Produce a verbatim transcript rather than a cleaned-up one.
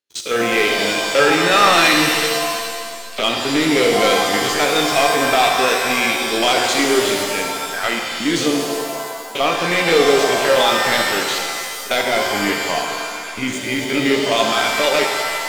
thirty-eight and thirty-nine. Jonathan Mingo goes. We just got done talking about the, the, the wide receivers and, and how you use them. Jonathan Mingo goes to the Carolina Panthers. That guy's going to be a problem. He's, he's going to be a problem. I felt like